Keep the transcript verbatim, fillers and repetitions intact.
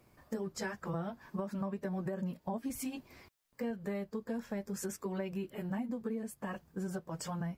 Те очаква в новите модерни офиси, където кафето с колеги е най-добрият старт за започване